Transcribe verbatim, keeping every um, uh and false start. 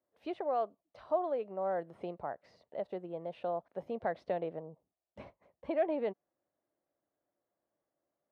Future World totally ignored the theme parks after the initial. The theme parks don't even. They don't even.